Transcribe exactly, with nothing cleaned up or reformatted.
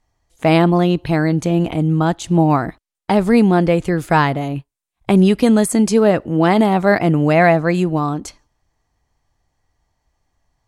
family, parenting, and much more every Monday through Friday. And you can listen to it whenever and wherever you want.